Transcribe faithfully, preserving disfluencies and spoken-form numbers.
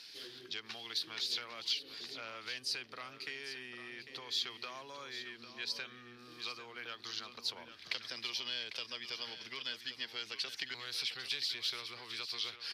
gdje mogli smo strelać vence branke i to se udalo i jestem zadowolony, jak drużyna pracowała. Kapitan drużyny Tarnowi Tarnowo Podgórne, Zbigniew Zakrzewski. No, jesteśmy wdzięczni jeszcze raz Lechowi za to, że